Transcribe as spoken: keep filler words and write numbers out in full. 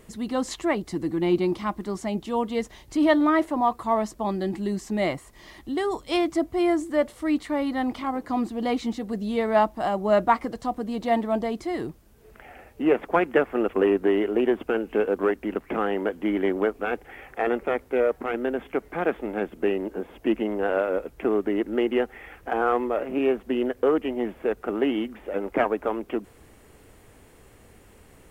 We go straight to the Grenadian capital, Saint George's, to hear live from our correspondent Lou Smith. Lou, it appears that free trade and CARICOM's relationship with Europe uh, were back at the top of the agenda on day two. Yes, quite definitely. The leaders spent a great deal of time dealing with that. And in fact, uh, Prime Minister Patterson has been uh, speaking uh, to the media. Um, he has been urging his uh, colleagues and CARICOM to